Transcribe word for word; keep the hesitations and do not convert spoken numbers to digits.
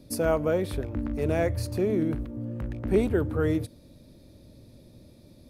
Salvation. In Acts two, Peter preached